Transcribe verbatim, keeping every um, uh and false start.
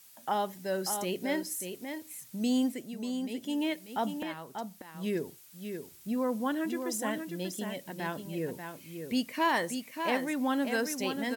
of those of statements those statements means that you means are making, it, making about it about you. You. You are one hundred percent making it about you. About you. Because, because every one of those statements,